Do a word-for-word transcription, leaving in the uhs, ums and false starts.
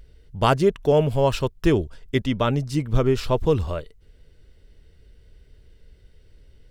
Budget কম হওয়া সত্ত্বেও এটি বাণিজ্যিকভাবে সফল হয়।